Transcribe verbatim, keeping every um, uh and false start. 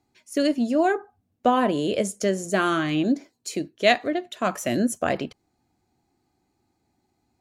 So if your body is designed to get rid of toxins by detoxifying,